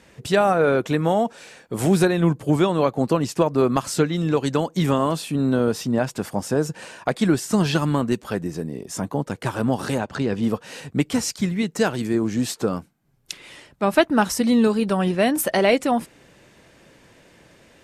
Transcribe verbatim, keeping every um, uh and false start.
Pia, euh, Clément, vous allez nous le prouver en nous racontant l'histoire de Marceline Loridan-Ivens, une cinéaste française à qui le Saint-Germain-des-Prés des années cinquante a carrément réappris à vivre. Mais qu'est-ce qui lui était arrivé au juste ? Ben en fait, Marceline Loridan-Ivens, elle a été en